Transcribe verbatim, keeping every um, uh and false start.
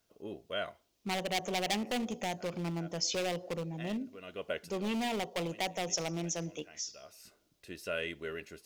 Oh, wow. Malgrat la gran quantitat d'ornamentació del coronament, domina la qualitat dels elements antics.